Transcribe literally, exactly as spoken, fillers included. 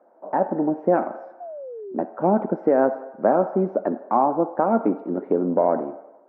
Atheromosaurs, necrotic cells, viruses, and other garbage in the human body.